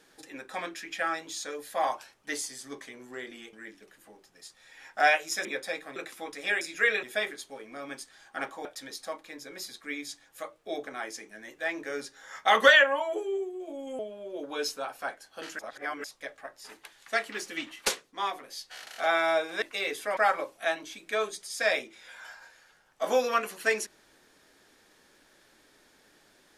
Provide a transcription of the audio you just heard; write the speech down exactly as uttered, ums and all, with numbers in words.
In the commentary challenge so far, this is looking really, really looking forward to this. Uh, he says, your take on looking forward to hearing his really your favourite sporting moments, and a call to Miss Tompkins and Missus Greaves for organising. And it then goes, Aguero! Words to that effect. Hundred get practicing. Thank you, Mister Veach. Marvellous. Uh, this is from Bradlow, and she goes to say, of all the wonderful things